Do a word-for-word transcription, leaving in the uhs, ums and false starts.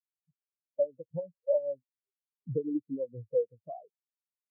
as the cost of deletion of the historical site.